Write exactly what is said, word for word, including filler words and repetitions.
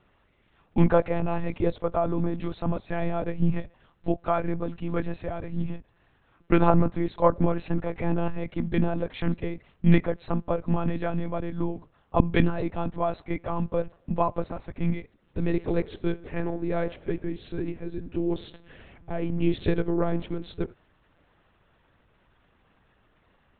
उनका कहना है कि अस्पतालों में जो समस्याएं आ रही हैं वो कार्यबल की वजह से आ रही हैं। प्रधानमंत्री स्कॉट मॉरिसन का कहना है कि बिना लक्षण के निकट संपर्क माने जाने वाले लोग अब बिना एकांतवास के काम पर वापस आ सकेंगे। The medical expert panel, the H P P C, has endorsed a new set of arrangements that